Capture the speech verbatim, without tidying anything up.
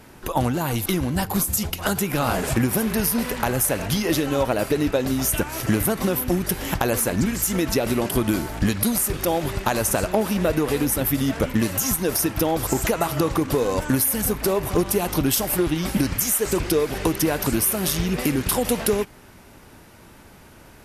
En live et en acoustique intégrale. Le vingt-deux août à la salle Guy Agénor à la Plaine Palmiste. Le vingt-neuf août à la salle multimédia de l'Entre-deux. Le douze septembre à la salle Henri Madoré de Saint-Philippe. Le dix-neuf septembre au Cabardoc au Port. Le seize octobre au théâtre de Champfleury. Le dix-sept octobre au théâtre de Saint-Gilles. Et le trente octobre